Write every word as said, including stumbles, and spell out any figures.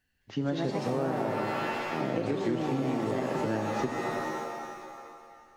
في في مشهد مشهد سوا سوا بيقول بيقول فيه فيه يا يا ست